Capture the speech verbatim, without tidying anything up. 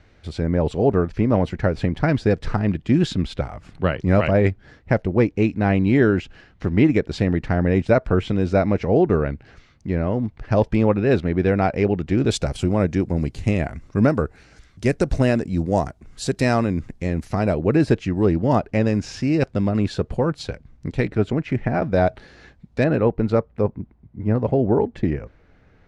let's say the male's older, the female wants to retire at the same time, so they have time to do some stuff. Right. You know, right. if I have to wait eight, nine years for me to get the same retirement age, that person is that much older, and, you know, health being what it is, maybe they're not able to do this stuff, so we want to do it when we can. Remember, get the plan that you want. Sit down and, and find out what it is that you really want, and then see if the money supports it. Okay, because once you have that, then it opens up the, you know, the whole world to you.